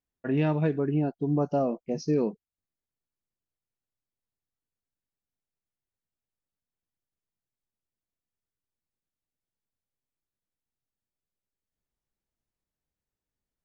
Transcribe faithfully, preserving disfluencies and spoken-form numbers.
बढ़िया भाई बढ़िया। तुम बताओ कैसे हो।